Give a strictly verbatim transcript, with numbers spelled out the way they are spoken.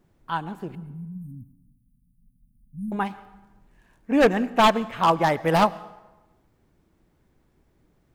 อ่านหนังสือทำไมเรื่องนั้นกลายเป็นข่าวใหญ่ไปแล้ว